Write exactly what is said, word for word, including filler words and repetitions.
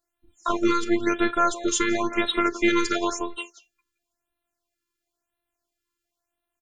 Algunas bibliotecas poseen amplias colecciones de gozos.